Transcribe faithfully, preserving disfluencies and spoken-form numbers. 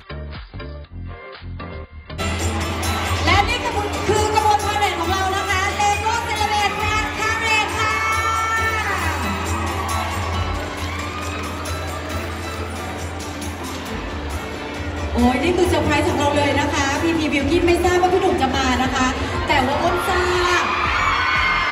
และนี่คือกระบวนพาเหรดของเรานะคะเลโก้เซเลเบรตพาเหรดค่ะโอ้ยนี่คือเซอร์ไพรส์ของเราเลยนะคะพีพีบิวกิ้นไม่ทราบว่าพี่หนุ่มจะมานะคะแต่ว่าอ้นทราบ